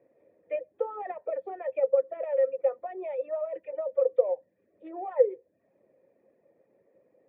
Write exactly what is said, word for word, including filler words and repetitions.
de todas las personas que aportaran a mi campaña, iba a ver que no aportó. Igual.